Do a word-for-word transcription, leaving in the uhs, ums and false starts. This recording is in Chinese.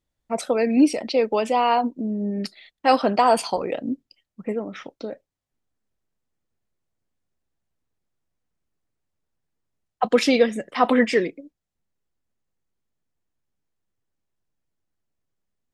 它特别明显。这个国家，嗯，它有很大的草原，我可以这么说。对，它不是一个，它不是智利。